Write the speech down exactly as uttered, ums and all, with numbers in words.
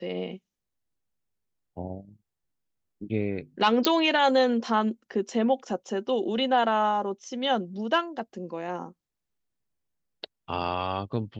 어, 이게, 랑종이라는 단, 그 제목 자체도 우리나라로 치면 무당 같은 거야. 아, 그럼